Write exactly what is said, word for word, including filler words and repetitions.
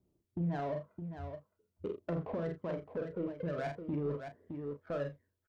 you know, you know, of course, like quickly to rescue, rescue first.